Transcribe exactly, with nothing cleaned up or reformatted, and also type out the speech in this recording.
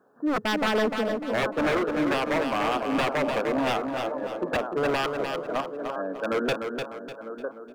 ဒီပါပါလို့ကျွန်တော်တို့ဒီမှာပေါ့မှာအင်တာပေါ့မှာတော့သုတ္တကေလာနော်ကျွန်တော်လက်လက်ကျွန်တော်လက်